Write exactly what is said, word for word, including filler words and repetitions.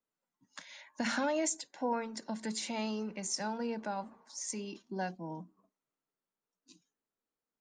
The highest point of the chain is only above sea level.